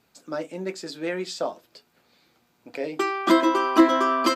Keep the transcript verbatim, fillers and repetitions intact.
My index is very soft. Okay?